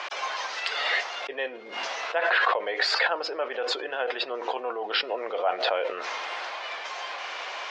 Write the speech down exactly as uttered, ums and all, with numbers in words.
In den D A C-Comics kam es immer wieder zu inhaltlichen und chronologischen Ungereimtheiten.